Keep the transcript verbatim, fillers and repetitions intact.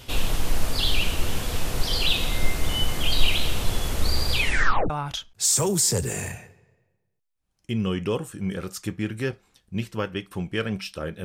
So City. In Neudorf im Erzgebirge, nicht weit weg vom Bärenstein